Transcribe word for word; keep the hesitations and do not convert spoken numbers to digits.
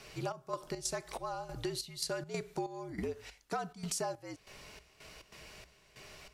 Il emportait sa croix dessus son épaule quand il savait